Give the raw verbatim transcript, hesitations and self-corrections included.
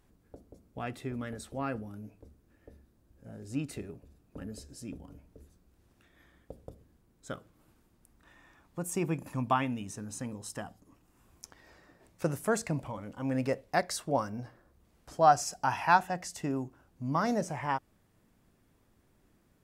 y two minus y one, uh, z two minus z one. So let's see if we can combine these in a single step. For the first component, I'm going to get x one plus a half x two minus a half